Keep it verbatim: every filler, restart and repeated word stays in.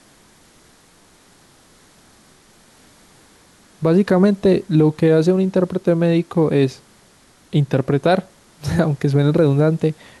Básicamente lo que hace un intérprete médico es interpretar, aunque suene redundante,